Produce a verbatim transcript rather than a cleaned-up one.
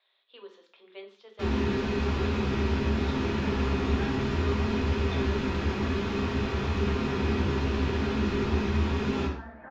He was as convinced as ever.